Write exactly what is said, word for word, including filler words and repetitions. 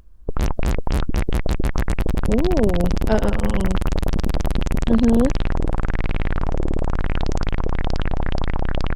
โอ้เออๆๆๆอือฮึ